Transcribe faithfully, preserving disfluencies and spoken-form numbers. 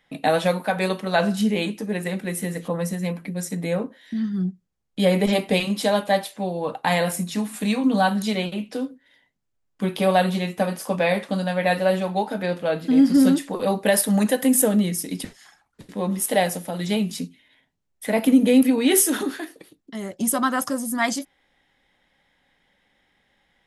Ela joga o cabelo pro lado direito, por exemplo, esse, exe- como esse exemplo que você deu. Uhum. E aí, de repente, ela tá, tipo, aí ela sentiu frio no lado direito, porque o lado direito tava descoberto, quando na verdade ela jogou o cabelo pro lado direito. Eu sou, Uhum. tipo, eu presto muita atenção nisso. E, tipo, eu me estresso. Eu falo, gente, será que ninguém viu isso? É, isso é uma das coisas mais